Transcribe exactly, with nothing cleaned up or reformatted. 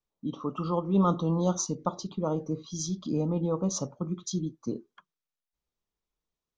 Il faut aujourd'hui maintenir ses particularités physiques et améliorer sa productivité.